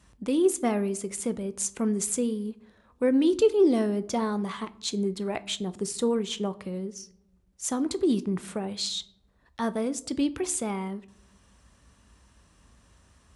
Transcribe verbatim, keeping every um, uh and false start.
These various exhibits from the sea were immediately lowered down the hatch in the direction of the storage lockers, some to be eaten fresh, others to be preserved.